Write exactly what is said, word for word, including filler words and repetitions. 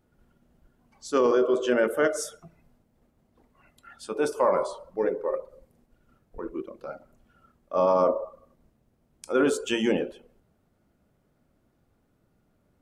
So that was GeomeFX. So test harness, boring part, reboot on time. Uh, there is JUnit.